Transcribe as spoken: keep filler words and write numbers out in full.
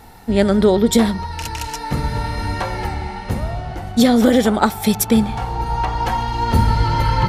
Yanında olacağım. Yalvarırım, affet beni.